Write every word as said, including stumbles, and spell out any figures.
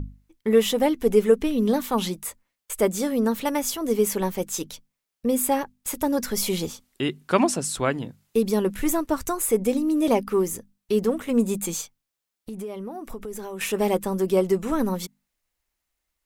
Le cheval peut développer une lymphangite, c'est-à-dire une inflammation des vaisseaux lymphatiques. Mais ça, c'est un autre sujet. Et comment ça se soigne ? Eh bien, le plus important, c'est d'éliminer la cause, et donc l'humidité. Idéalement, on proposera au cheval atteint de gale de boue un environnement